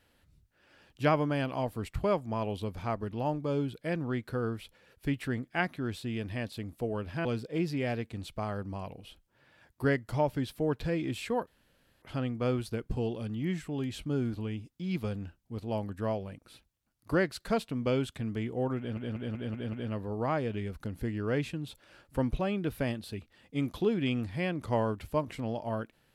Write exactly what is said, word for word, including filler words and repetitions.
JavaMan offers twelve models of hybrid longbows and recurves featuring accuracy-enhancing forward handles as Asiatic-inspired models. Greg Coffey's forte is short hunting bows that pull unusually smoothly, even with longer draw lengths. Greg's custom bows can be ordered in, in, in, in, in a variety of configurations, from plain to fancy, including hand-carved functional art